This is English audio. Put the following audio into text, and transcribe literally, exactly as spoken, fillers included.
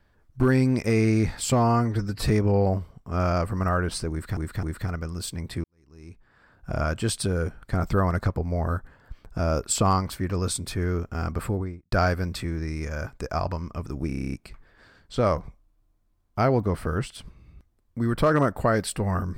bring a song to the table uh, from an artist that we've kind of, we've kind of, we've kind of been listening to lately, uh, just to kind of throw in a couple more uh, songs for you to listen to uh, before we dive into the uh, the album of the week. So I will go first. We were talking about Quiet Storm